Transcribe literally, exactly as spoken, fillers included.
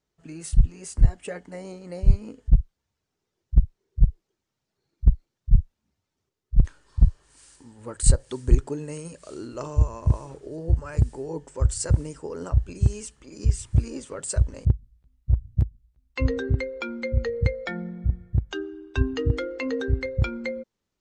Please please Snapchat नहीं नहीं। WhatsApp तो बिल्कुल नहीं। अल्लाह ओ माय गॉड, व्हाट्सएप नहीं खोलना प्लीज प्लीज प्लीज, व्हाट्सएप नहीं।